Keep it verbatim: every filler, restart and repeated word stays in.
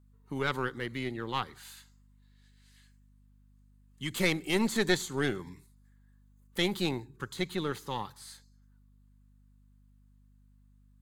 whoever it may be in your life. You came into this room thinking particular thoughts.